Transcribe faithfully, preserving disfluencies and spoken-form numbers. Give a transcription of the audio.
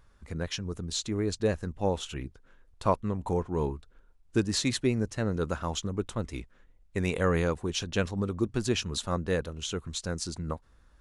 in connection with a mysterious death in Paul Street, Tottenham Court Road, the deceased being the tenant of the house number twenty, in the area of which a gentleman of good position was found dead under circumstances not